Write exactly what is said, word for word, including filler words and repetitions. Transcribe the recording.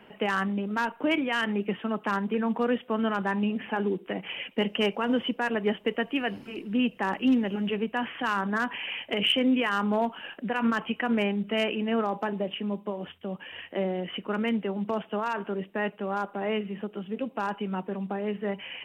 anni, ma quegli anni che sono tanti non corrispondono ad anni in salute, perché quando si parla di aspettativa di vita in longevità sana eh, scendiamo drammaticamente in Europa al decimo posto, eh, sicuramente un posto alto rispetto a paesi sottosviluppati, ma per un paese